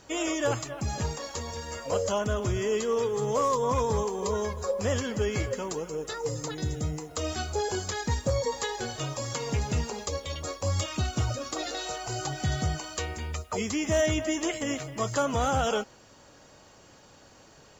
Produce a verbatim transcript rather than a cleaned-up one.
مطانا ويو ملبيك ورقتي إذا جاي بدحي مكمارا